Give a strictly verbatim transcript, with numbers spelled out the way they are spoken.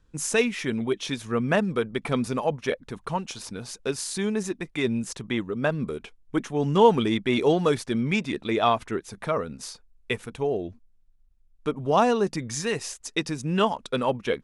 Sensation which is remembered becomes an object of consciousness as soon as it begins to be remembered, which will normally be almost immediately after its occurrence, if at all. But while it exists, it is not an object